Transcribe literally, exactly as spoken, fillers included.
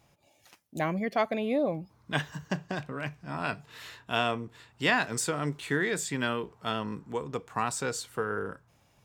Now I'm here talking to you. Right on. Um, yeah, and so I'm curious, you know, um, what the process for